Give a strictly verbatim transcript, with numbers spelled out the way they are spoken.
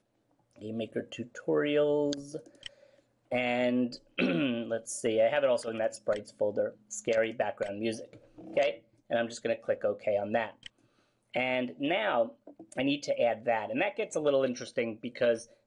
GameMaker tutorials, and let's see, I have it also in that sprites folder, scary background music. Okay, and I'm just going to click OK on that. And now I need to add that, and that gets a little interesting because